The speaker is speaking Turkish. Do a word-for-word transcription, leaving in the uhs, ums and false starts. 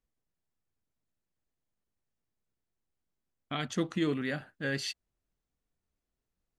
Ha, çok iyi olur ya. Ee,